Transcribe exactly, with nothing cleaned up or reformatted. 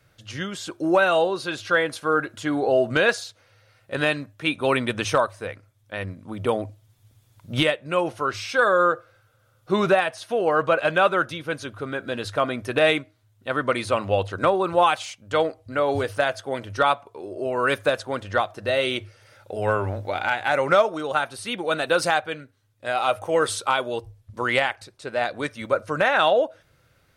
Juice Wells has transferred to Ole Miss. And then Pete Golding did the shark thing. And we don't yet know for sure who that's for, but another defensive commitment is coming today. Everybody's on Walter Nolan watch. Don't know if that's going to drop or if that's going to drop today or I, I don't know. We will have to see. But when that does happen, uh, of course, I will react to that with you. But for now,